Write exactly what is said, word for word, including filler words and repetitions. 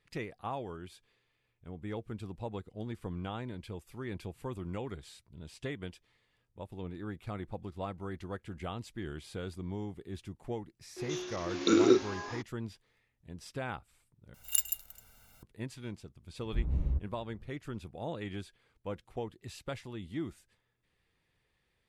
hours and will be open to the public only from nine until three until further notice. In a statement, Buffalo and Erie County Public Library Director John Spears says the move is to, quote, safeguard library patrons and staff. There are incidents at the facility involving patrons of all ages, but, quote, especially youth.